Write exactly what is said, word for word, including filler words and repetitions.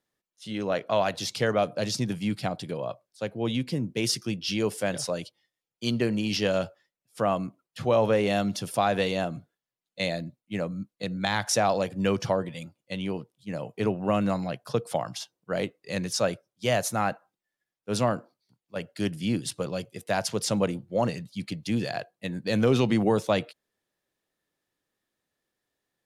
to you like, oh, I just care about, I just need the view count to go up. It's like, well, you can basically geofence yeah. like Indonesia from twelve A M to five A M and, you know, and max out like no targeting, and you'll, you know, it'll run on like click farms. Right. And it's like, yeah, it's not, those aren't like good views, but like, if that's what somebody wanted, you could do that. And, and those will be worth like